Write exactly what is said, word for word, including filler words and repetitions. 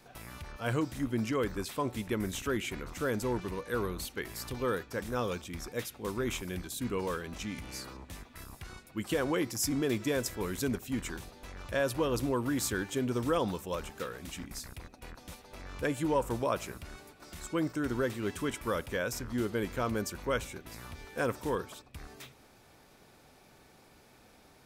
I hope you've enjoyed this funky demonstration of transorbital aerospace Telluric Technologies' exploration into pseudo-R N Gs. We can't wait to see many dance floors in the future, as well as more research into the realm of logic R N Gs. Thank you all for watching. Swing through the regular Twitch broadcast if you have any comments or questions. And of course,